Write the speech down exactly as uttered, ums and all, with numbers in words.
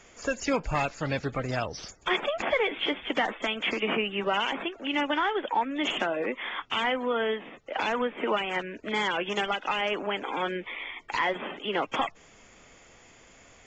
sets you apart from everybody else? I think that it's just about staying true to who you are. I think, you know, when I was on the show, I was I was who I am now. You know, like I went on as, you know, a pop